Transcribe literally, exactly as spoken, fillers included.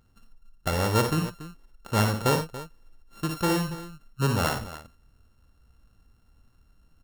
Biography, Chronicle, History, Memoir.